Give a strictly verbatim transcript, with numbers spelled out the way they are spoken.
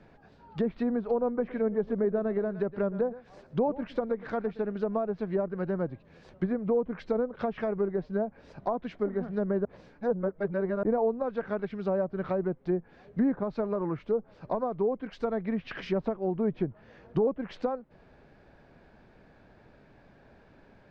Geçtiğimiz on on beş gün öncesi meydana gelen depremde Doğu Türkistan'daki kardeşlerimize maalesef yardım edemedik. Bizim Doğu Türkistan'ın Kaşgar bölgesine, Atış bölgesinde meydana yine onlarca kardeşimiz hayatını kaybetti. Büyük hasarlar oluştu. Ama Doğu Türkistan'a giriş çıkış yasak olduğu için Doğu Türkistan